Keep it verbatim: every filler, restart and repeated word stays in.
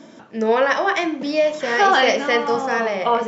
no lah what M B S sia it's at Sentosa leh